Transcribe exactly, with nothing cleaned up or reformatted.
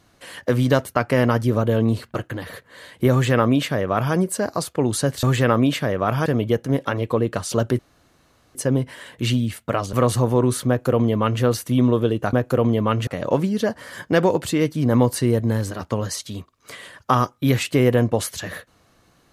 Vídat také na divadelních prknech. Jeho žena Míša je varhanice a spolu se třemi žena Míša je varhanicemi dětmi a několika slepicemi žijí v Praze. V rozhovoru jsme kromě manželství mluvili také kromě manželské o víře nebo o přijetí nemoci jedné z ratolestí. A ještě jeden postřeh.